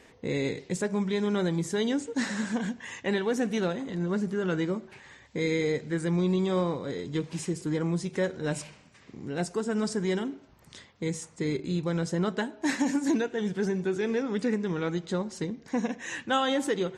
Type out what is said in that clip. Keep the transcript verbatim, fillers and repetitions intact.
eh, está cumpliendo uno de mis sueños, en el buen sentido, ¿eh? En el buen sentido lo digo. Eh, desde muy niño eh, yo quise estudiar música, las, las cosas no se dieron, este y bueno, se nota, se nota en mis presentaciones, mucha gente me lo ha dicho, sí. No, ya en serio,